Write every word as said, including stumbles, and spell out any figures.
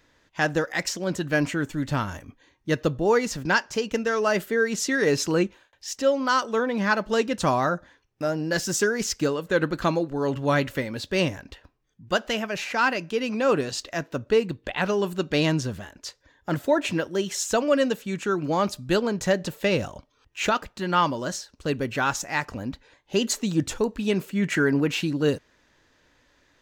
had their excellent adventure through time. Yet the boys have not taken their life very seriously, still not learning how to play guitar, a necessary skill if they're to become a worldwide famous band. But they have a shot at getting noticed at the big Battle of the Bands event. Unfortunately, someone in the future wants Bill and Ted to fail. Chuck Denomalous, played by Joss Ackland, hates the utopian future in which he lives.